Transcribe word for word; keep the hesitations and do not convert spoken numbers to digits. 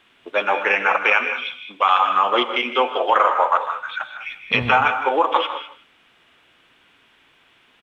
duten aukeren artean, ba, nobait pinto gogorrakoa bat. Eta gogortasun.